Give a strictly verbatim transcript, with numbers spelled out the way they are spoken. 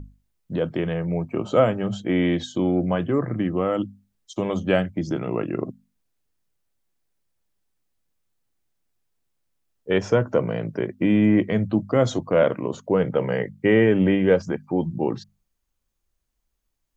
ya tiene muchos años y su mayor rival son los Yankees de Nueva York. Exactamente. Y en tu caso, Carlos, cuéntame, ¿qué ligas de fútbol?